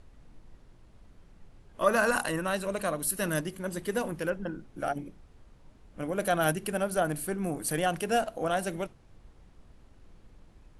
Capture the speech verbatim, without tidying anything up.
اه لا لا، يعني انا عايز اقول لك على قصتي، انا هديك نبذه كده وانت لازم يعني. انا بقول لك انا هديك كده نبذه عن الفيلم سريعا كده، وانا عايزك برضه